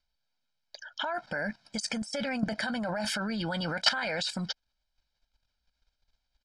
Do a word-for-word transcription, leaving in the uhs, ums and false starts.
Harper is considering becoming a referee when he retires from